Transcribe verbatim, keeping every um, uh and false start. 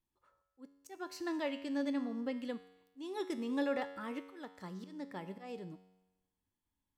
ഉച്ചഭക്ഷണം കഴിക്കുന്നതിന് മുമ്പെങ്കിലും നിങ്ങൾക്ക് നിങ്ങളുടെ അഴുക്കുള്ള കൈയൊന്ന് കഴുകായിരുന്നു.